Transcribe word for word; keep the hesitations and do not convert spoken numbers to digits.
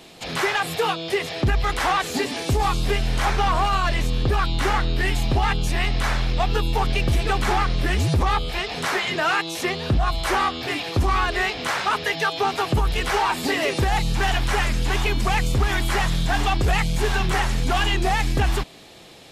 Can I stop this? Never cautious, drop it, I'm the hardest. Knock, knock, bitch, watch it. I'm the fucking king of rock, bitch. Profit, spitting hot shit, off topic, chronic. I think I'm motherfucking lost it. Back, matter of fact, making racks where it's at. Had my back to the mat, not an act, that's a